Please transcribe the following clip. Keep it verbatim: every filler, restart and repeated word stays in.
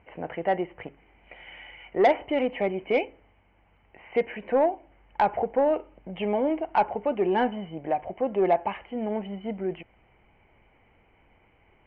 c'est notre état d'esprit. La spiritualité, c'est plutôt à propos du monde, à propos de l'invisible, à propos de la partie non visible du monde.